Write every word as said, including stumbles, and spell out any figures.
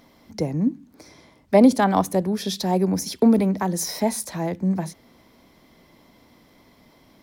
Denn wenn ich dann aus der Dusche steige, muss ich unbedingt alles festhalten, was